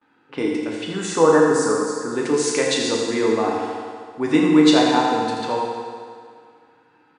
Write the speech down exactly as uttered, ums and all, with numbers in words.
dedicate a few short episodes to little sketches of real life, within which I happen to talk